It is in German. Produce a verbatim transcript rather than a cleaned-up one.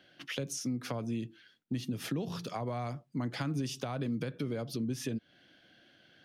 Plätzen quasi nicht eine Flucht, aber man kann sich da dem Wettbewerb so ein bisschen